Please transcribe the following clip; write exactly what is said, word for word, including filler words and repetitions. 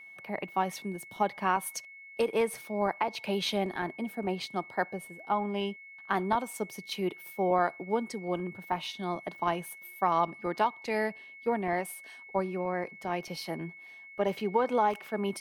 healthcare advice from this podcast. It is for education and informational purposes only, and not a substitute for one-to-one professional advice from your doctor, your nurse, or your dietitian. But if you would like for me to